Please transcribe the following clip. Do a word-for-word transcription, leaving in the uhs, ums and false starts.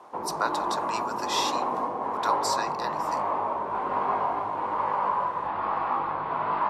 It's better to be with the sheep who don't say anything.